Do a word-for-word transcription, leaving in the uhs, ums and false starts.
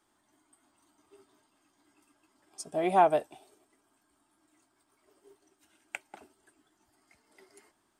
So there you have it.